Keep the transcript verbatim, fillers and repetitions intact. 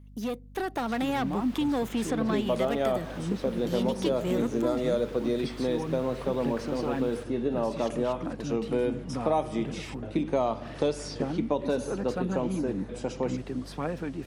Ale podjęliśmy z pełną świadomością, że to jest jedyna okazja, żeby sprawdzić kilka tez, hipotez dotyczących przeszłości.